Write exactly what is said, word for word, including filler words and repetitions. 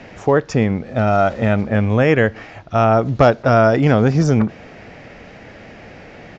fourteen uh, and and later. Uh, but uh, you know, he's an